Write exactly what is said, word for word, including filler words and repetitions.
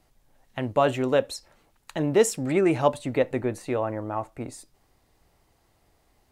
and buzz your lips. And this really helps you get the good seal on your mouthpiece.